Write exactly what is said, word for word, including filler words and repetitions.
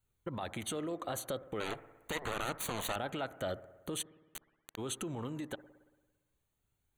बाकीचो लोक असतात पळय ते घरांत संवसाराक लागतात तो वस्तू म्हणून दितात.